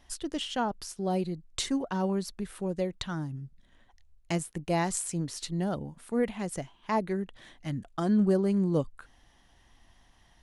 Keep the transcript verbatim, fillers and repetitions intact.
Most of the shops lighted two hours before their time, as the gas seems to know, for it has a haggard and unwilling look.